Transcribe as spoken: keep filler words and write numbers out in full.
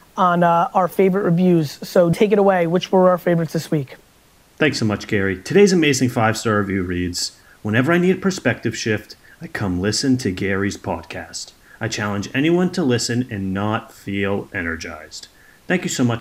on uh, our favorite reviews. So take it away. Which were our favorites this week? Thanks so much, Gary. Today's amazing five-star review reads, "Whenever I need a perspective shift, I come listen to Gary's podcast. I challenge anyone to listen and not feel energized. Thank you so much